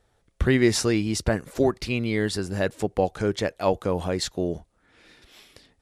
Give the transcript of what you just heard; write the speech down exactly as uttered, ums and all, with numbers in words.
Previously, he spent fourteen years as the head football coach at Elko High School.